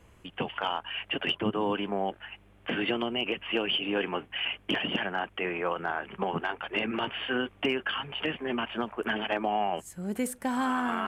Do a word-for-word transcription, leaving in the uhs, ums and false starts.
とか、ちょっと人通りも通常のね、月曜昼よりもいらっしゃるなっていうような、もうなんか年末っていう感じですね、街の流れも。そうですか。